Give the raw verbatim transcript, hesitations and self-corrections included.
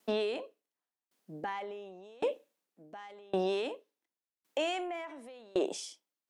balayer, balayer, émerveiller,